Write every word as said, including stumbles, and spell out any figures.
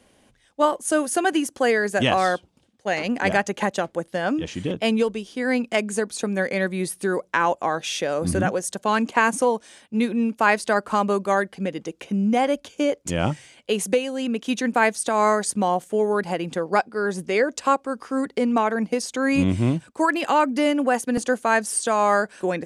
Well, so some of these players that yes. are playing, yeah. I got to catch up with them. Yes, you did. And you'll be hearing excerpts from their interviews throughout our show. Mm-hmm. So that was Stephon Castle, Newton, five-star combo guard committed to Connecticut. Yeah. Ace Bailey, McEachern, five-star, small forward heading to Rutgers, their top recruit in modern history. Mm-hmm. Courtney Ogden, Westminster, five-star, going to